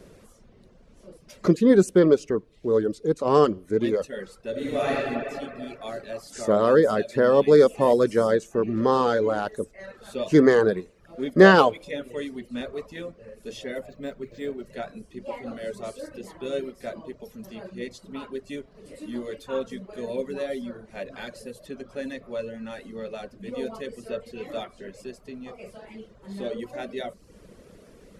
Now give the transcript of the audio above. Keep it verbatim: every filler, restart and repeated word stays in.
Continue to spin, Mister Williams. It's on video. Winters, W I N T E R S. Sorry, I terribly apologize for my lack of so, humanity. We've done now, what we can for you. We've met with you. The sheriff has met with you. We've gotten people from the mayor's office of disability. We've gotten people from D P H to meet with you. You were told you'd go over there. You had access to the clinic. Whether or not you were allowed to videotape was up to the doctor assisting you. So you've had the opportunity.